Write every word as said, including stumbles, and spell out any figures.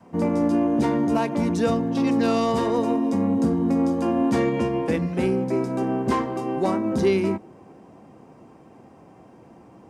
like you don't, you know, then maybe one day